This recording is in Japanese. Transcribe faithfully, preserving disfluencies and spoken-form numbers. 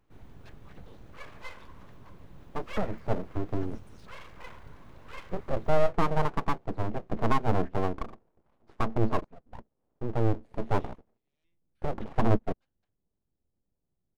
やっぱりそうです、本当に。よくそういう感情の方ってさ、よくトラブルの人なんか使ってみたいって言ったら、本当にそうそう。よく使ってみたい。